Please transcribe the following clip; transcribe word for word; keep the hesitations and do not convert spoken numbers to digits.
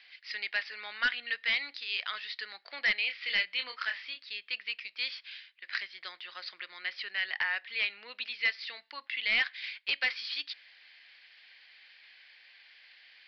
Ce n'est pas seulement Marine Le Pen qui est injustement condamnée, c'est la démocratie qui est exécutée. Le président du Rassemblement national a appelé à une mobilisation populaire et pacifique.